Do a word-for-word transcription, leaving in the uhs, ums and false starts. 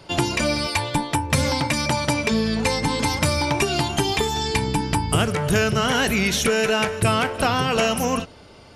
अर्धनारीश्वरा काटाळमूर्ति